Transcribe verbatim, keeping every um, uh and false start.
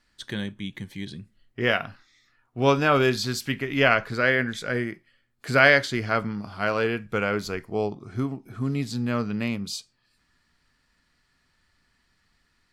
it's going to be confusing. Yeah. Well, no, it's just because, yeah, because I understand, I, because I actually have them highlighted, but I was like, well, who who needs to know the names?